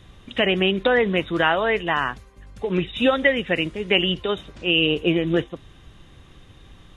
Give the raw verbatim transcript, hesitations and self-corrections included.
incremento desmesurado de la comisión de diferentes delitos eh, en nuestro